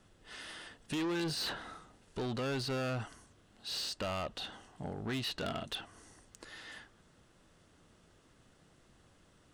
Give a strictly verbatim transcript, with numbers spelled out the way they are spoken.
Viewers, Bulldozer, start or restart.